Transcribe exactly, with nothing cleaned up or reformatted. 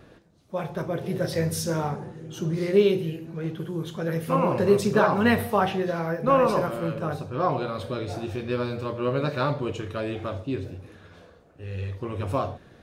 Quarta partita senza subire reti, come hai detto tu, una squadra che fa no, molta no, densità, non è facile da, no, da no, essere no, affrontata. Eh, sapevamo che era una squadra che si difendeva dentro la propria metà campo e cercava di ripartirti, è quello che ha fatto.